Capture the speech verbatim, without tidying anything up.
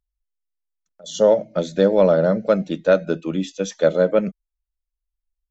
Açò es deu a la gran quantitat de turistes que reben.